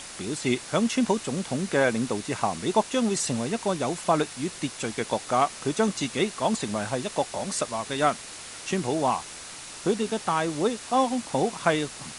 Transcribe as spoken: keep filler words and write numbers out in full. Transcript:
表示響川普總統嘅領導之下，美國將會成為一個有法律與秩序嘅國家。佢將自己講成為係一個講實話嘅人。川普話：佢哋嘅大會剛好係